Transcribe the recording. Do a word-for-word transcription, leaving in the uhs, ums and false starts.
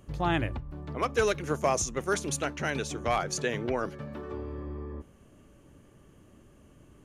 Planet. I'm up there looking for fossils, but first I'm stuck trying to survive, staying warm.